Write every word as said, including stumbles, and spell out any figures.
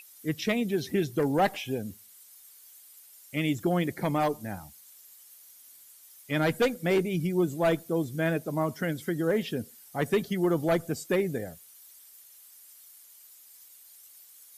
It changes his direction, and he's going to come out now. And I think maybe he was like those men at the Mount Transfiguration. I think he would have liked to stay there.